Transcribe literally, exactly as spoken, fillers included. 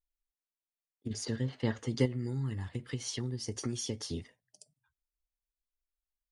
Ils se réfèrent également à la répression de cette initiative.